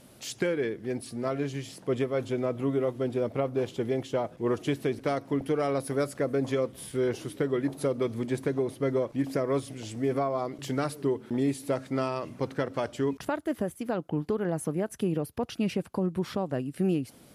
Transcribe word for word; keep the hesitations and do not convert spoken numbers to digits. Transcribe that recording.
cztery, więc należy się spodziewać, że na drugi rok będzie naprawdę jeszcze większa uroczystość. Ta kultura lasowiacka będzie od szóstego lipca do dwudziestego ósmego lipca rozbrzmiewała w trzynastu miejscach na Podkarpaciu. Czwarty Festiwal Kultury Lasowiackiej rozpocznie się w Kolbuszowej w miejscu